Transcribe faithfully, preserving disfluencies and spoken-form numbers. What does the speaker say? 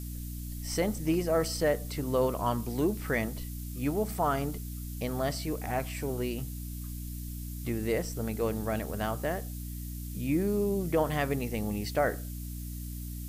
Since these are set to load on Blueprint, you will find, unless you actually do this, let me go ahead and run it without that, you don't have anything when you start.